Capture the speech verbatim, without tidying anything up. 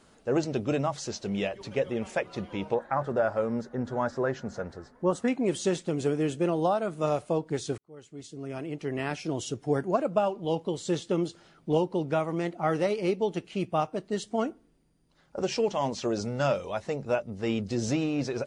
There isn't a good enough system yet to get the infected people out of their homes into isolation centres. Well, speaking of systems, there's been a lot of uh, focus, of course, recently on international support. What about local systems, local government? Are they able to keep up at this point? The short answer is no. I think that the disease is